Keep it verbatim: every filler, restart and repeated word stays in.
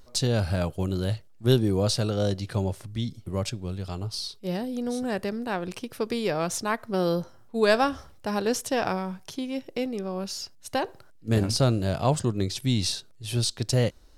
til at have rundet af, ved vi jo også allerede, at de kommer forbi Erotic World i Randers. Ja, I er nogle af dem, der vil kigge forbi og snakke med whoever, der har lyst til at kigge ind i vores stand. Men ja. sådan uh, afslutningsvis, hvis vi skal tage